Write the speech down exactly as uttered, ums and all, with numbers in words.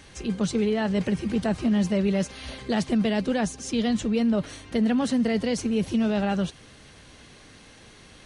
y posibilidad de precipitaciones débiles. Las temperaturas siguen subiendo. Tendremos entre tres y diecinueve grados.